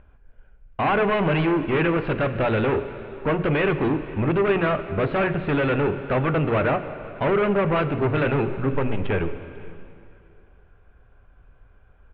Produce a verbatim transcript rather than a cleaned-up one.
ఆరవ మరియు ఏడవ శతాబ్దాలలో కొంతమేరకు మృదువైన బసాల్ట్ శిలలను తవ్వడం ద్వారా ఔరంగాబాద్ గుహలను రూపొందించారు.